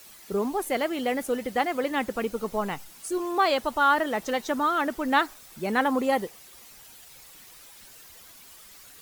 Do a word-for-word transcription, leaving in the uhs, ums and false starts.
ரொம்ப செலவு இல்லன்னு சொல்லிட்டு தானே வெளிநாட்டு படிப்புக்கு போனேன். சும்மா எப்ப பாரு லட்ச லட்சமா அனுப்புனா என்னால முடியாது.